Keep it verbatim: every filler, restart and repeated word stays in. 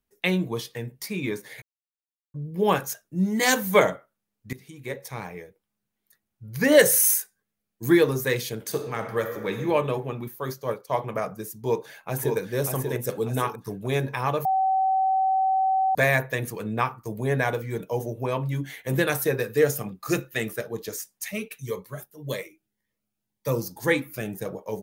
anguish and tears. Once, never did he get tired. This realization took my breath away. You all know when we first started talking about this book, I said that there's some things that would knock the wind out of bad things that would knock the wind out of you and overwhelm you. And then I said that there are some good things that would just take your breath away. Those great things that will overwhelm